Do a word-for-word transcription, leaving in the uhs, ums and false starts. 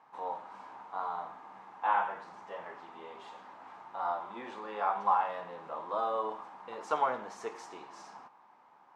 um, average and standard deviation. Um, usually I'm lying in the low, somewhere in the sixties.